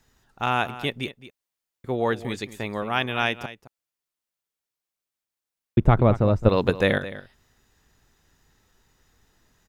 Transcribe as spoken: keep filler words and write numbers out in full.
uh, get the, the awards music thing where Ryan and I t- we talk about Celeste a little bit there.